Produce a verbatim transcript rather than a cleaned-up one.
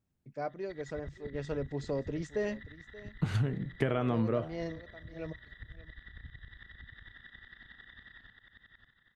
DiCaprio, que eso le, fue- que eso le puso triste. Qué random, Luego bro. también